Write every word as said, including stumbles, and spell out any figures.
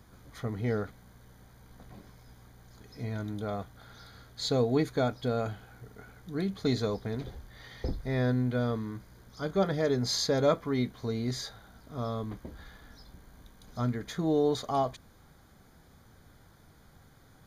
from here. And uh, so we've got uh, Read Please open, and um, I've gone ahead and set up Read Please um, under Tools, Options.